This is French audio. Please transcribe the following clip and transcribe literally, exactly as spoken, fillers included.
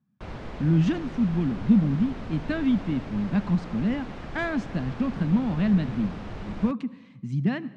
Le jeune footballeur de Bondy est invité pour les vacances scolaires à un stage d'entraînement au Real Madrid. À l'époque, Zidane